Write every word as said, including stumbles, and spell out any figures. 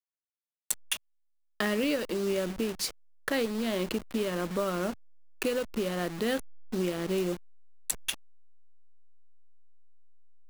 Aryo i wi abic ka inyanyo ki pyeraboro kelo pyeradek i wi aryo.